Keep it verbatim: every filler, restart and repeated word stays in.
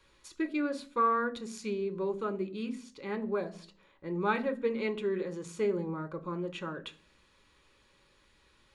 conspicuous far to sea both on the east and west, and might have been entered as a sailing mark upon the chart.